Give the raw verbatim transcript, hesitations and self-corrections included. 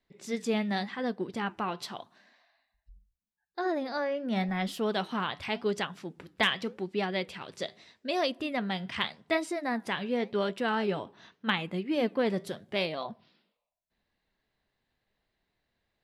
之间呢，它的股价报酬二零二一年来说的话，台股涨幅不大，就不必要再调整，没有一定的门槛，但是呢涨越多就要有买的越贵的准备哦。